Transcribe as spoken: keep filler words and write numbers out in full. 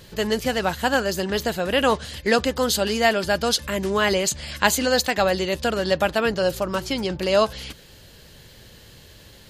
Tendencia de bajada desde el mes de febrero, lo que consolida los datos anuales. Así lo destacaba el director del Departamento de Formación y Empleo,